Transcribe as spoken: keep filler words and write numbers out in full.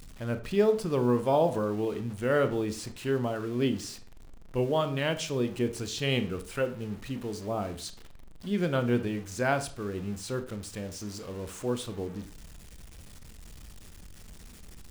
An appeal to the revolver will invariably secure my release, but one naturally gets ashamed of threatening people's lives, even under the exasperating circumstances of a forcible de-